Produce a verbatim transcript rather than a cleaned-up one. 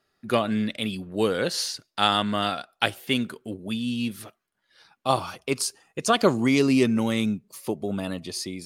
gotten any worse. Um, uh, I think we've oh, it's it's like a really annoying football manager season.